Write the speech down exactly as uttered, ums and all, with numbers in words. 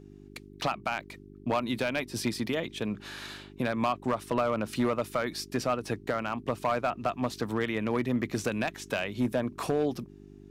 clap back, why don't you donate to C C D H? And, you know, Mark Ruffalo and a few other folks decided to go and amplify that. That must have really annoyed him, because the next day he then called